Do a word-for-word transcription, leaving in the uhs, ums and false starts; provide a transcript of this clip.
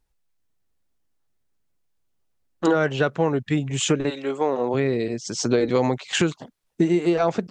Ouais, le Japon, le pays du soleil levant, en vrai, ça, ça doit être vraiment quelque chose. Et, et en fait,